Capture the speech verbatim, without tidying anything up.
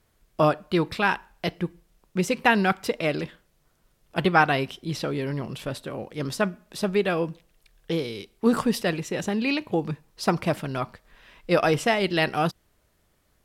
Og det er jo klart, at du, hvis ikke der er nok til alle, og det var der ikke i Sovjetunionens første år, jamen så, så vil der jo øh, udkrystallisere sig en lille gruppe, som kan få nok. Øh, og især et land også,